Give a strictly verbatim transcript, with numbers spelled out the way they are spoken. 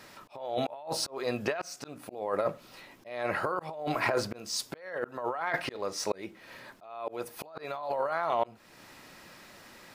home also in Destin, Florida, and her home has been spared miraculously uh, with flooding all around.